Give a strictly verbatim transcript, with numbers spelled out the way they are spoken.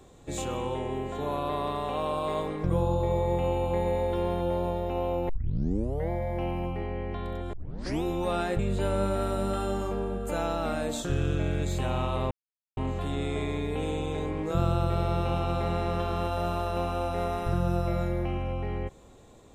守光荣，主爱的人在世享平安。